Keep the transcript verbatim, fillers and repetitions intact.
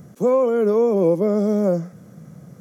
pour it over.